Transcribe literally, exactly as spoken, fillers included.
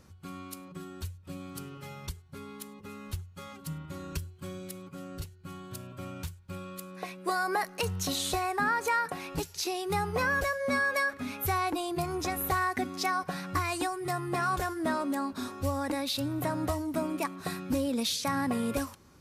我们一起睡猫觉，一起喵喵喵喵喵，在你面前撒个娇，哎呦喵喵喵喵喵，我的心脏蹦蹦跳，迷恋上你的。